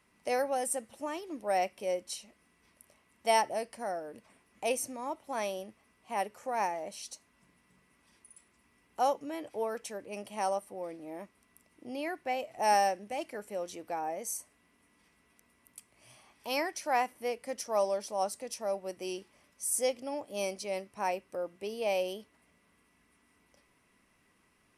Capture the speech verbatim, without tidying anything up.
There was a plane wreckage that occurred. A small plane had crashed. Oatman Orchard in California, near ba uh, Bakerfield, you guys. Air traffic controllers lost control with the signal engine Piper B A